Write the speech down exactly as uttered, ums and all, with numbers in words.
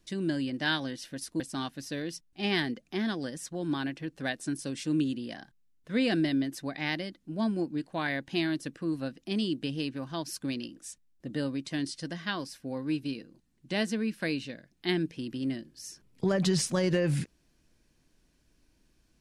two million dollars for school officers, and analysts will monitor threats on social media. Three amendments were added. One would require parents approve of any behavioral health screenings. The bill returns to the House for review. Desiree Frazier, M P B News. Legislative